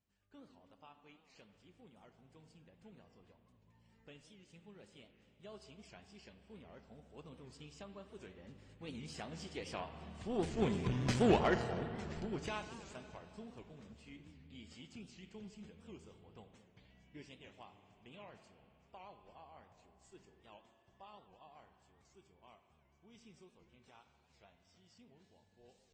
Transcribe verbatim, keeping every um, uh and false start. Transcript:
更好地发挥省级妇女儿童中心的重要作用。本期日晴风热线邀请陕西省妇女儿童活动中心相关负责人为您详细介绍服务妇女、服务儿童、服务家庭的三块综合功能区以及近期中心的特色活动。热线电话零二九八五二二九四九幺八五二二九四九二，微信搜索添加陕西新闻广播